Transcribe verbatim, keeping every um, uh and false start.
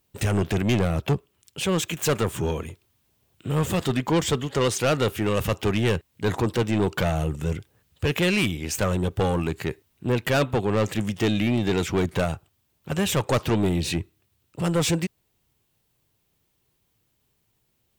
Piano terminato, sono schizzata fuori. Ho fatto di corsa tutta la strada fino alla fattoria del contadino Calver, perché è lì che sta la mia Polleck, nel campo con altri vitellini della sua età. Adesso ho quattro mesi. Quando ho sentito